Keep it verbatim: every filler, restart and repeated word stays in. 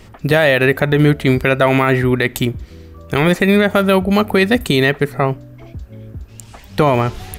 Já era, cadê meu time pra dar uma ajuda aqui? Vamos ver se ele vai fazer alguma coisa aqui, né, pessoal? Toma,